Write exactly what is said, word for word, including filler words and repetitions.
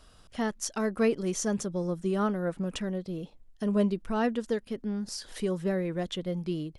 Cats are greatly sensible of the honor of maternity, and when deprived of their kittens, feel very wretched indeed.